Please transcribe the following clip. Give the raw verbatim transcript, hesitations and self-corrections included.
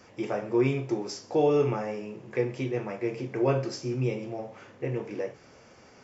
If I'm going to scold my grandkid then my grandkid don't want to see me anymore then they'll be like